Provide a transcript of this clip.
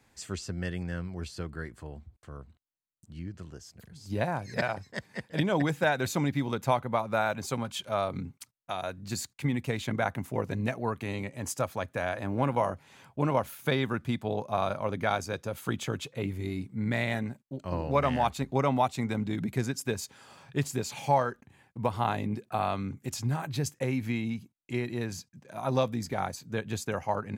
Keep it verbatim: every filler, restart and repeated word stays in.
for submitting them. We're so grateful for you, the listeners. Yeah, yeah. And, you know, with that, there's so many people that talk about that and so much um, uh, just communication back and forth and networking and stuff like that. And one of our one of our favorite people uh, are the guys at uh, Free Church A V. Man, oh, what man. I'm watching, what I'm watching them do, because it's this, it's this heart behind. Um, it's not just A V. It is, I love these guys, they're just their heart and,